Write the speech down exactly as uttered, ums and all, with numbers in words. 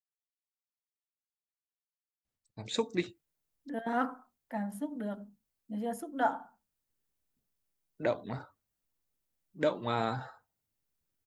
Cảm xúc đi. Được, cảm xúc được. Được chưa? Xúc động. Động à? Động à?